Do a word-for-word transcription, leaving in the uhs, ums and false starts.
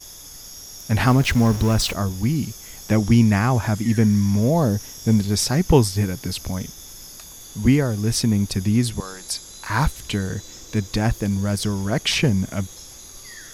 And how much more blessed are we that we now have even more than the disciples did at this point. We are listening to these words after the death and resurrection of